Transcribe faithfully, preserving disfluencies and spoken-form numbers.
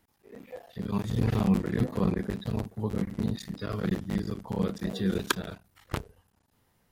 Simusiga inama mbere yo kwandika cyangwa kuvuga byinshi byaba ari byiza ko watekereza cyane.